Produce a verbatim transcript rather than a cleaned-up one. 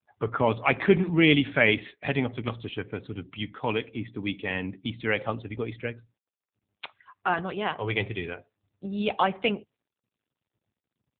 because I couldn't really face heading off to Gloucestershire for sort of bucolic Easter weekend, Easter egg hunts. Have you got Easter eggs? Uh, not yet. Are we going to do that? Yeah, I think